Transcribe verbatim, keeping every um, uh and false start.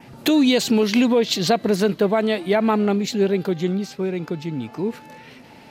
Tu jest możliwość zaprezentowania, ja mam na myśli rękodzielnictwo i rękodzielników.